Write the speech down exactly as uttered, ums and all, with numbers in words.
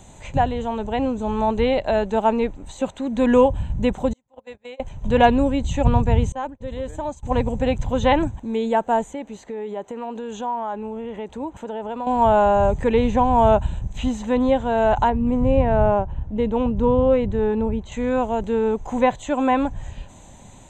La Légion de Bray nous ont demandé euh, de ramener surtout de l'eau, des produits pour bébés, de la nourriture non périssable, de l'essence pour les groupes électrogènes, mais il n'y a pas assez puisqu'il y a tellement de gens à nourrir et tout. Il faudrait vraiment euh, que les gens euh, puissent venir euh, amener euh, des dons d'eau et de nourriture, de couverture même.